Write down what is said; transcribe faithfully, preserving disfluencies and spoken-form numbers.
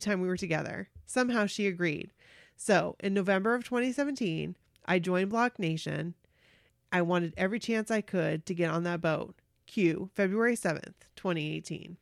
time we were together. Somehow she agreed. So in November of twenty seventeen, I joined Block Nation. I wanted every chance I could to get on that boat. Cue February seventh, twenty eighteen.